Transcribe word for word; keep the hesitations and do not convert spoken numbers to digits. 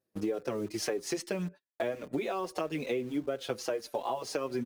the authority site system. And we are starting a new batch of sites for ourselves in